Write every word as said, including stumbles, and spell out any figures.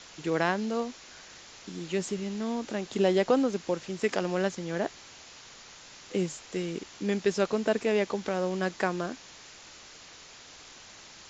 llorando. Y yo así de, no, tranquila. Ya cuando se, por fin se calmó la señora, este, me empezó a contar que había comprado una cama